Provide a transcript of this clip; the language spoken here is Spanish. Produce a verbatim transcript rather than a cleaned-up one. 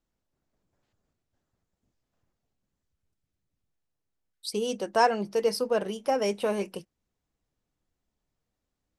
Sí, total, una historia súper rica. De hecho, es el que